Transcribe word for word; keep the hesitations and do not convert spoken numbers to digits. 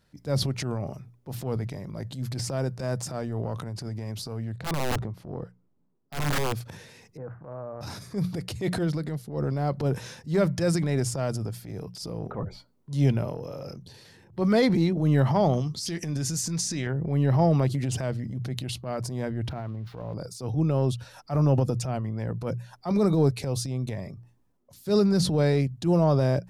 that's what you're on before the game. Like, you've decided that's how you're walking into the game, so you're kind of looking for it. I don't know if if uh, the kicker's looking for it or not, but you have designated sides of the field. So, of course, you know. Uh, but maybe when you're home, and this is sincere, when you're home, like, you just have your, you pick your spots and you have your timing for all that. So who knows? I don't know about the timing there, but I'm going to go with Kelce and gang. Feeling this way, doing all that.